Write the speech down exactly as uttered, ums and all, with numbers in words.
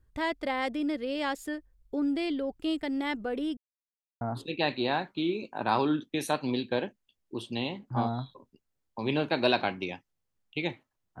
उत्थै त्रै दिन रेह् अस उं'दे लोकें कन्नै बड़ी। उसने क्या किया कि राहुल के साथ मिलकर उसने हाँ। विनोद का गला काट दिया, ठीक है।